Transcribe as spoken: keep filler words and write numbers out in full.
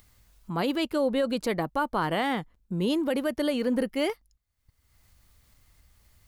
My வைக்க உபயோகிச்ச டப்பா பாரேன், மீன் வடிவத்துல இருந்திருக்கு.